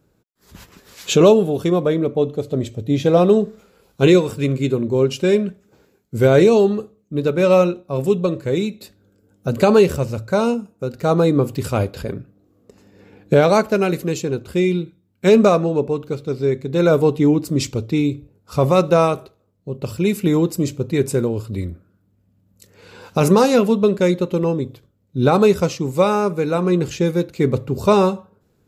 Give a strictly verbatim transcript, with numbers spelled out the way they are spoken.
שלום וברוכים הבאים לפודקאסט המשפטי שלנו. אני עורך דין גדעון גולדשטיין, והיום נדבר על ערבות בנקאית, עד כמה היא חזקה ועד כמה היא מבטיחה אתכם. הערה קטנה לפני שנתחיל, אין באמור בפודקאסט הזה כדי להוות ייעוץ משפטי, חוות דעת או תחליף לייעוץ משפטי אצל עורך דין. אז מהי ערבות בנקאית אוטונומית? למה היא חשובה ולמה היא נחשבת כבטוחה